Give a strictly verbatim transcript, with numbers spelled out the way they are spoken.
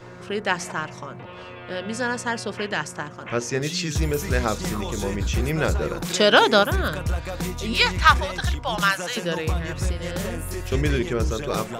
سفره دسترخوان میذارن سر سفره دسترخوان. پس یعنی چیزی مثل هفت سینی که ما میچینیم ندارن؟ چرا دارن؟ یه تفاوت خیلی بامزه‌ای داره این هفت سینه. چون میدونی که مثلا تو